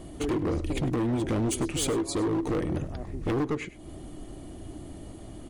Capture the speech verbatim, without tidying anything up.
იქნება იმის გამოსვლა თუ საერთოდ წავა უკრაინა. ევროკავშირი